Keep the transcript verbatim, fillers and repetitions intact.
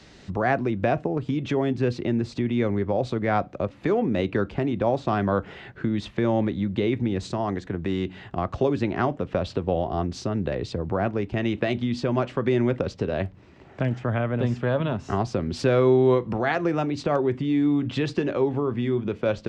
Bradley Bethel, he joins us in the studio, and we've also got a filmmaker, Kenny Dalsheimer, whose film You Gave Me a Song is going to be uh, closing out the festival on Sunday. So Bradley, Kenny, thank you so much for being with us today. Thanks for having us. Thanks for having us. Awesome. So Bradley, let me start with you. Just an overview of the festival.